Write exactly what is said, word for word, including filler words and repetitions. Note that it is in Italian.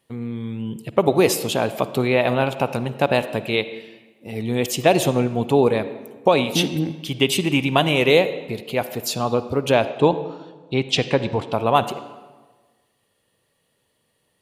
mh, è proprio questo, cioè il fatto che è una realtà talmente aperta che eh, gli universitari sono il motore, poi mm-hmm. chi decide di rimanere perché è affezionato al progetto e cerca di portarlo avanti.